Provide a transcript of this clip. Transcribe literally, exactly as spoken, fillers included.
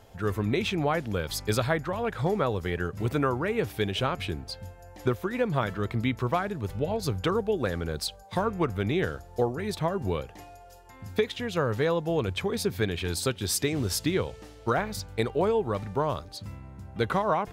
From Nationwide Lifts is a hydraulic home elevator with an array of finish options. The Freedom Hydra can be provided with walls of durable laminates, hardwood veneer, or raised hardwood. Fixtures are available in a choice of finishes such as stainless steel, brass, and oil-rubbed bronze. The car operates